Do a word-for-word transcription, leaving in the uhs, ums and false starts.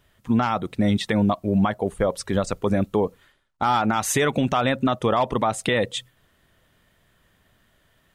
pro nado, que nem a gente tem o, o Michael Phelps, que já se aposentou. Ah, nasceram com um talento natural pro basquete.